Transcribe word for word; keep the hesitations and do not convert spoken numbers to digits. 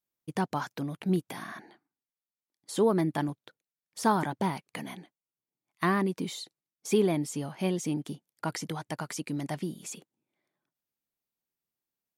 Ei tapahtunut mitään. Suomentanut Saara Pääkkönen. Äänitys Silensio Helsinki kaksituhattakaksikymmentäviisi.